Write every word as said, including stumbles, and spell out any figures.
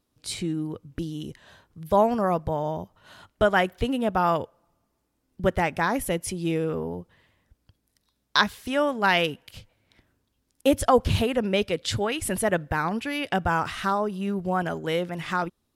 to be vulnerable. But like thinking about what that guy said to you, I feel like it's okay to make a choice and set a boundary about how you want to live and how